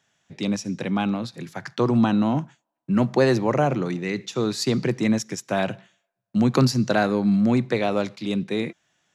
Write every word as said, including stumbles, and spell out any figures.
tienes entre manos, el factor humano, no puedes borrarlo y de hecho siempre tienes que estar muy concentrado, muy pegado al cliente